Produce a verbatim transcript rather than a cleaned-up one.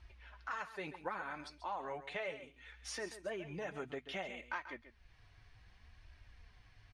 I think rhymes are okay, since they never decay. I could